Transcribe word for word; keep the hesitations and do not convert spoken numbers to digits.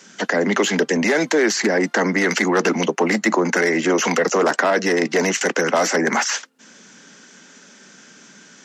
académicos independientes y hay también figuras del mundo político, entre ellos Humberto de la Calle, Jennifer Pedraza y demás.